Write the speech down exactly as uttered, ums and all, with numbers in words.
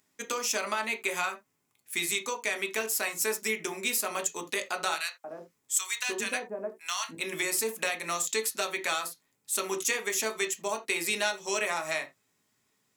ਤੋਂ ਸ਼ਰਮਾ ਨੇ ਕਿਹਾ, ਫਿਜ਼ੀਕੋ-ਕੈਮੀਕਲ ਸਾਇੰਸਜ਼ ਦੀ ਡੂੰਘੀ ਸਮਝ ਉੱਤੇ ਆਧਾਰਿਤ ਸੁਵਿਧਾਜਨਕ ਨਾਨ ਇਨਵੇਸਿਵ ਡਾਇਗਨੋਸਟਿਕਸ ਦਾ ਵਿਕਾਸ ਸਮੁੱਚੇ ਵਿਸ਼ਵ ਵਿੱਚ ਬਹੁਤ ਤੇਜ਼ੀ ਨਾਲ ਹੋ ਰਿਹਾ ਹੈ।